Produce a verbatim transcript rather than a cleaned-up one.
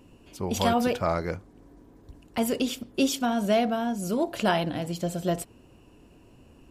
So ich heutzutage. Glaube, also ich, ich war selber so klein, als ich das das letzte